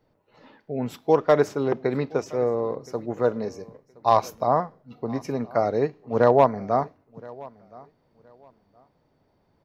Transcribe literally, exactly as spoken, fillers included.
un scor care să le permită să, să guverneze. Asta în condițiile în care mureau oameni, da?